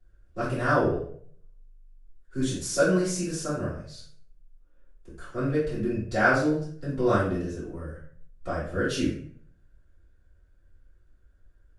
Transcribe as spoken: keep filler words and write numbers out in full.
like an owl who should suddenly see the sunrise. The convict had been dazzled and blinded, as it were, by virtue.